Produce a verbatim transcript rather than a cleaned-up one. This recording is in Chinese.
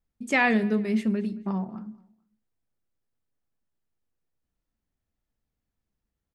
家人都没什么礼貌啊。